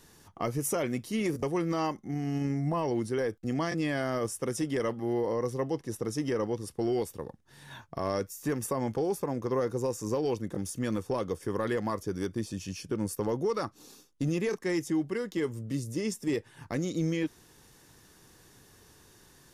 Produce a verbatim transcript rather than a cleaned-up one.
Официальный Киев довольно мало уделяет внимания стратегии разработки, стратегии работы с полуостровом. Тем самым полуостровом, который оказался заложником смены флагов в феврале-марте две тысячи четырнадцатого года. И нередко эти упреки в бездействии, они имеют